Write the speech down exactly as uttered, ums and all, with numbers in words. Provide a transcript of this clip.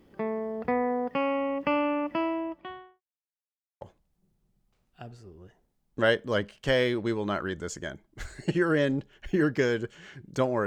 Absolutely. Right? Like, Kay, we will not read this again. You're in. You're good. Don't worry.